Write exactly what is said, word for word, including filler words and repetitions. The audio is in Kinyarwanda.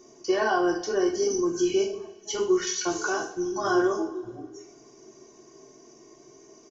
gera abaturage mu gihe cyo gusaka intwaro